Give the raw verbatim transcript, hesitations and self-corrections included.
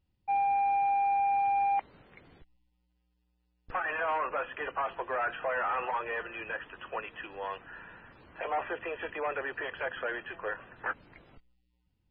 Pinedale, investigate a possible garage fire on Long Avenue next to twenty-two Long. M L fifteen fifty-one W P X X, five eight two clear.